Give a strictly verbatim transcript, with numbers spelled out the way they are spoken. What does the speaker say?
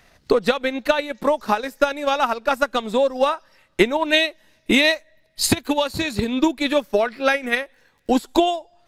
तो जब इनका ये प्रो खालिस्तानी वाला हल्का सा कमजोर हुआ, इन्होंने ये सिख वर्सेस हिंदू की जो फॉल्ट लाइन है उसको